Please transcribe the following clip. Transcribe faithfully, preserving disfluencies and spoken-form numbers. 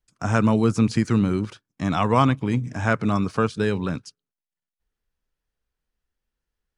I had my wisdom teeth removed, and ironically, it happened on the first day of Lent.